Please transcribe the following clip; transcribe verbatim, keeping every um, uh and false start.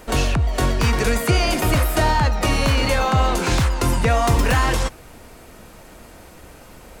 И друзей всех соберешь. С днем рождения!